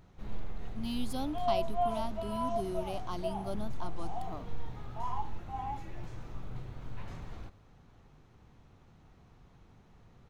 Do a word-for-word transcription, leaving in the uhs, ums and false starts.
নিৰ্জন ঠাইটুকুৰা দুয়ো দুয়োৰে আলিংগনত আবদ্ধ।